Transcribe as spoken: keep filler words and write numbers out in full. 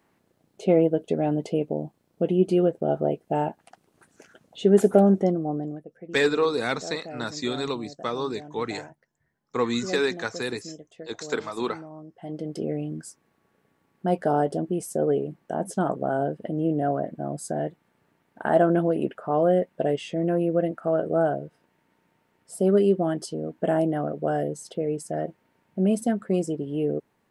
Terry looked around the table. What do you do with love like that? She was a bone-thin woman with a pretty Pedro de Arce nació en el obispado de Coria, provincia de Cáceres, Extremadura. Pendant earrings. My God, don't be silly. That's not love, and you know it, Mel said. I don't know what you'd call it, but I sure know you wouldn't call it love. Say what you want to, but I know it was, Terry said. It may sound crazy to you,